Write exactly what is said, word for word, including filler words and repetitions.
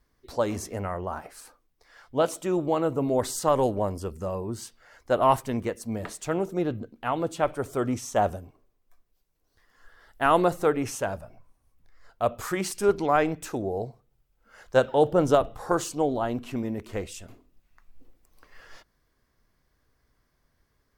plays in our life. Let's do one of the more subtle ones of those that often gets missed. Turn with me to Alma chapter thirty-seven. Alma thirty-seven, a priesthood line tool that opens up personal line communication.